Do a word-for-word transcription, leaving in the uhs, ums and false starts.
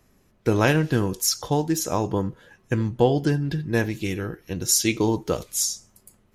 The liner notes called this album "emboldened navigator and the seagull duts".